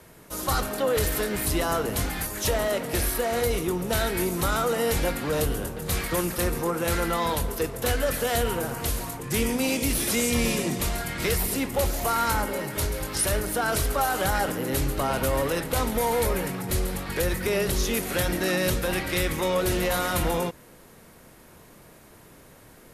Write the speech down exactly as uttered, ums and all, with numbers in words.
Fatto essenziale, c'è che sei un animale da guerra, con te vorrei una notte terra terra. Dimmi di sì, che si può fare senza sparare in parole d'amore, perché ci prende, perché vogliamo.